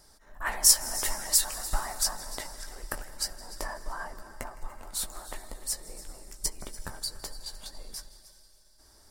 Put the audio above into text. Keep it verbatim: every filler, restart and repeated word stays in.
I assume the Chinese from the pipes and the Chinese reclaims in his dead life and Calpano smarter to the city of the cause of